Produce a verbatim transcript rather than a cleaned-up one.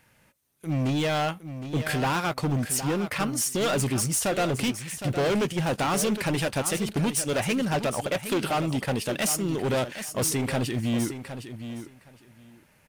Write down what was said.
mehr, mehr und klarer kommunizieren kannst, ne? Also du siehst halt dann, okay, die Bäume, die halt da sind, kann ich halt tatsächlich benutzen, oder hängen halt dann auch Äpfel dran, die kann ich dann essen, oder aus denen kann ich irgendwie